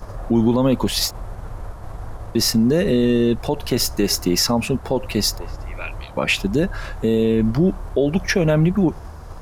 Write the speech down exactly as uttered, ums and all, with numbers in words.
uygulama ekosisteminde e, podcast desteği, Samsung Podcast desteği vermeye başladı. E, bu oldukça önemli bir